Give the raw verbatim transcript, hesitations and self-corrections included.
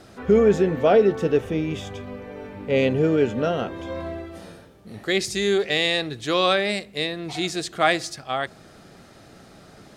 Who is invited to the feast and who is not? Grace to you and joy in Jesus Christ our